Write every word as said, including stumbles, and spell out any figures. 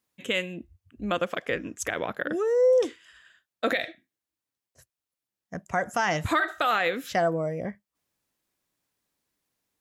Anakin motherfucking Skywalker. Woo! Okay. Part five. Part five. Shadow Warrior.